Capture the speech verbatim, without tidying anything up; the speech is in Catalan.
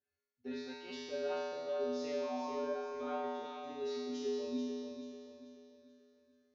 Des d'aquesta data, la seva obra va reflectir la situació política